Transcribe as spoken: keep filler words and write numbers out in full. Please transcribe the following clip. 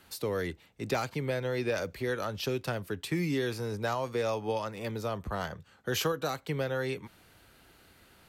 Story, a documentary that appeared on Showtime for two years and is now available on Amazon Prime. Her short documentary,